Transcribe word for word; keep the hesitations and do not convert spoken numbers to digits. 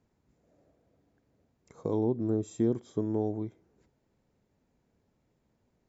холодное сердце новый